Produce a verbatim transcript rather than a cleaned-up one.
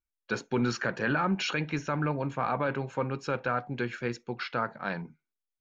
Das Bundeskartellamt schränkt die Sammlung und Verarbeitung von Nutzerdaten durch Facebook stark ein.